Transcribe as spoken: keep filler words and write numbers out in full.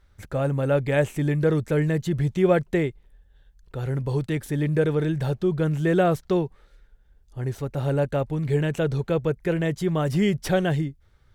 आजकाल मला gas cylinder उचलण्याची भीती वाटते, कारण बहुतेक सिलिंडरवरील धातू गंजलेला असतो आणि स्वतःला कापून घेण्याचा धोका पत्करण्याची माझी इच्छा नाही.